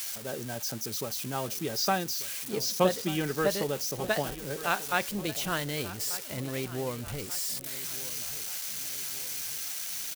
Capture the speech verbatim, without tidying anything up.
Uh, that, in that sense, there's Western knowledge. Yeah, science yes, is supposed but, to be universal. It, That's the whole point. Right? I, I can be Chinese and read War and Peace.